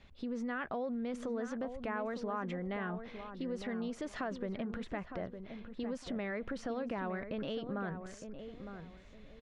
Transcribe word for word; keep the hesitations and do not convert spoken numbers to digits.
He was not old Miss Elizabeth Gower's lodger now. He was her niece's husband in prospective. He was to marry Priscilla Gower in eight months.